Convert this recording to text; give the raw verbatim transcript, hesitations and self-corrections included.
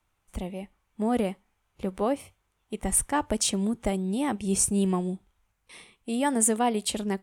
В траве море, любовь и тоска почему-то необъяснимому. Ее называли чернокожей,